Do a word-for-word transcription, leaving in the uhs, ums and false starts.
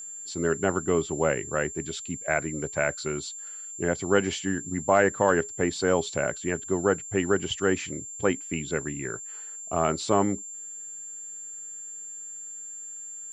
and there it never goes away, right? They just keep adding the taxes. You have to register. We buy a car, you have to pay sales tax. You have to go reg- pay registration plate fees every year. Uh, and some